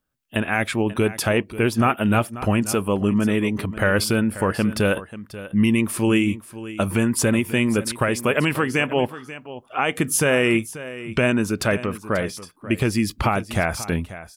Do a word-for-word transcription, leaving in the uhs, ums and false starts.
an actual an good actual type, good there's type. not enough not points enough of illuminating points comparison, of illuminating comparison for him to, for him to meaningfully, meaningfully evince anything evince that's Christ-like. I mean, for example, I, mean, for example, I could say Ben is a type, ben of, is Christ a type of Christ because he's podcasting. He's podcasting.